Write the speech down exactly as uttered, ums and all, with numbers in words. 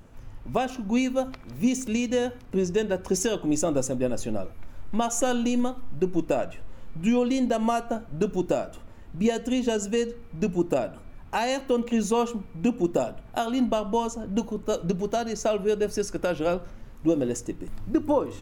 Vasco Guiva, vice-líder, presidente da terceira Comissão da Assembleia Nacional. Marçal Lima, deputado. Diolinda da Mata, deputado. Beatriz Azevedo, deputado. Ayrton Crisóstomo, deputado. Arlindo Barbosa, deputado, e Salveiro deve ser secretário-geral do M L S T P. Depois,